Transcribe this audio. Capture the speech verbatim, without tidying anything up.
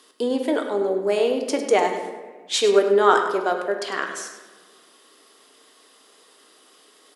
Even on the way to death, she would not give up her task.